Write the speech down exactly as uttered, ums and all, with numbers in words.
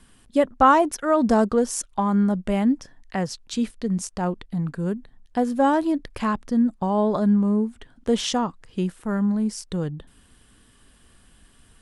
Yet bides Earl Douglas on the bent, as chieftain stout and good, as valiant captain all unmoved, the shock he firmly stood.